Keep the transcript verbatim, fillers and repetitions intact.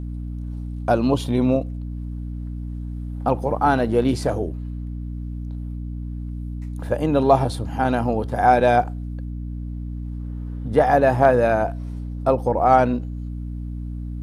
المسلم القرآن جليسه، فإن الله سبحانه وتعالى جعل هذا القرآن